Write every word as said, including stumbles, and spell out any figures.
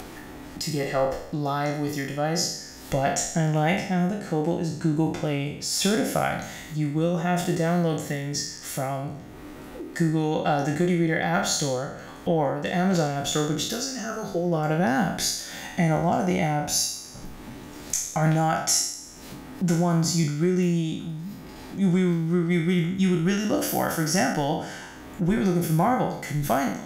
to get help live with your device. But I like how the Kobo is Google Play certified. You will have to download things from Google, uh, the Goody Reader App Store or the Amazon App Store, which doesn't have a whole lot of apps. And a lot of the apps are not the ones you'd really, you, we, we, we, you would really look for. For example, we were looking for Marvel, couldn't find it.